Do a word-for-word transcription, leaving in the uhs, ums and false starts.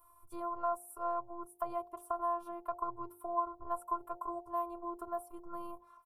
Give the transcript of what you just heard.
где у нас будут стоять персонажи, какой будет фон, насколько крупно они будут у нас видны.